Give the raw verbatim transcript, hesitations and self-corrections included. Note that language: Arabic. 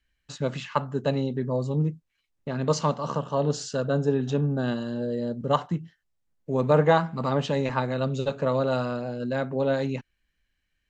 بس ما فيش حد تاني بيبوظهم لي. يعني بصحى متأخر خالص، بنزل الجيم آه، براحتي، وبرجع ما بعملش أي حاجة، لا مذاكرة ولا لعب ولا أي حاجة.